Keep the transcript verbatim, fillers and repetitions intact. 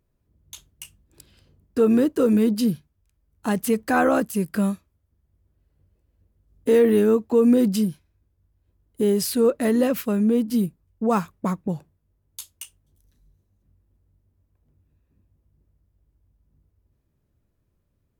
tòmátò méjì àti kárọ́ọ̀tì kan, èrè oko méjì, èso ẹlẹ́fọ̀ọ́ méjì wà papọ̀.